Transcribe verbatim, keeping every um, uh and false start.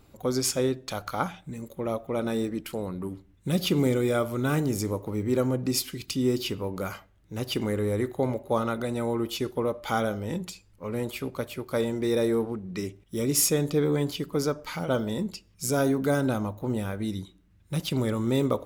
Nkozesa y'ettaka n'enkulaakulana y'ebitundu. Nakimwero yavunaanyizibwa ku bibira mu disitulikiti y'e Kiboga. Nakimwero yaliko omukwanaganya w'olukiiko lwa Paalamenti olw'enkyukakyuka y'embeera y'obudde. Yali ssentebe w'enkiiko za Paalamenti za Uganda amakumi abiri. Nakimwero mmemba